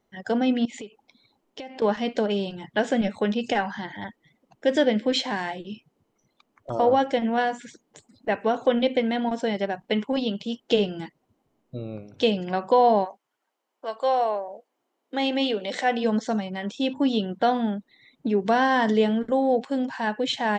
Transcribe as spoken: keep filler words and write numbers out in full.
นะก็ไม่มีสิทธิ์แก้ตัวให้ตัวเองอะแล้วส่วนใหญ่คนที่กล่าวหาก็จะเป็นผู้ชายเขาว่าอ่ากันว่าแบบว่าคนที่เป็นแม่มดส่วนใหญ่จะแบบเป็นผู้หญิงที่เก่งอะอืมเก่งแล้วก็แล้วก็ไม่ไม่อยู่ในค่านิยมสมัยนั้นที่ผู้หญิงต้องอยู่บ้านเลี้ยงลูกพึ่งพาผู้ชาย